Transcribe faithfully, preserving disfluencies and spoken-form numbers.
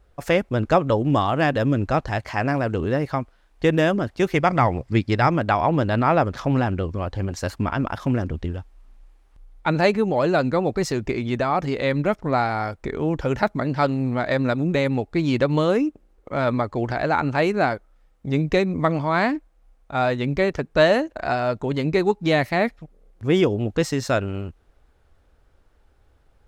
phép, mình có đủ mở ra để mình có thể khả năng làm được đấy hay không. Chứ nếu mà trước khi bắt đầu một việc gì đó mà đầu óc mình đã nói là mình không làm được rồi thì mình sẽ mãi mãi không làm được điều đó. Anh thấy cứ mỗi lần có một cái sự kiện gì đó thì em rất là kiểu thử thách bản thân, và em lại muốn đem một cái gì đó mới, à, mà cụ thể là anh thấy là những cái văn hóa, à, những cái thực tế à, của những cái quốc gia khác. Ví dụ một cái season